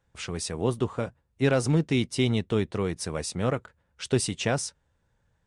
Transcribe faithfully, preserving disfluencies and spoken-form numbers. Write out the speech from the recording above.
воздуха и размытые тени той троицы восьмерок, что сейчас